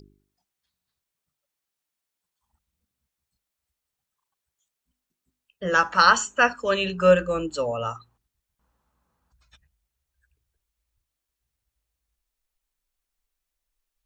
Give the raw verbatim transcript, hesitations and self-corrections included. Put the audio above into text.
La pasta con il gorgonzola.